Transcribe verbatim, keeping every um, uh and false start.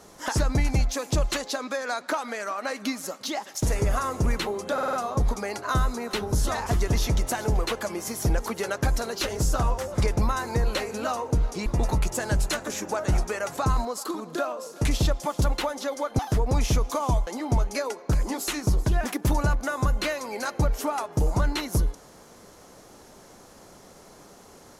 Samini chochote cha mbele kamera naigiza. Yeah, stay hungry bulldog, kumen army bullso. Hajalishi kitani umeweka mizizi na kuja na kata na chainsaw. Get money lay low, hii huku kitani tutaka shubada, you better vamos kudos. Kisha pata mkwanja wa mwisho call, nyuma geuka, new season. Niki pull up na magengi na kwa trouble, manizo.